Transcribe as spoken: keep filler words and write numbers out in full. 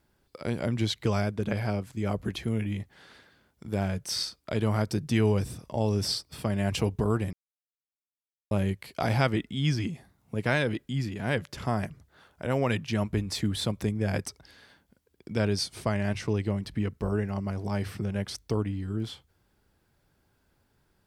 I, I'm just glad that I have the opportunity that I don't have to deal with all this financial burden. Like, I have it easy. Like, I have it easy. I have time. I don't want to jump into something that that is financially going to be a burden on my life for the next thirty years.